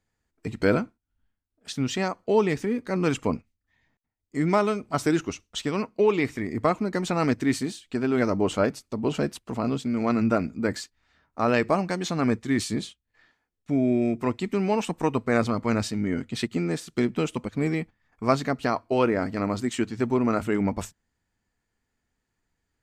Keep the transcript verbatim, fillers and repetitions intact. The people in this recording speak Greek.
εκεί πέρα, στην ουσία όλοι οι εχθροί κάνουν respawn. Ή μάλλον αστερίσκος. Σχεδόν όλοι οι εχθροί. Υπάρχουν κάποιες αναμετρήσεις, και δεν λέω για τα boss fights. Τα boss fights προφανώς είναι one and done, εντάξει. Αλλά υπάρχουν κάποιες αναμετρήσεις που προκύπτουν μόνο στο πρώτο πέρασμα από ένα σημείο. Και σε εκείνες τις περιπτώσεις το παιχνίδι βάζει κάποια όρια για να μας δείξει ότι δεν μπορούμε να φύγουμε από αυτή.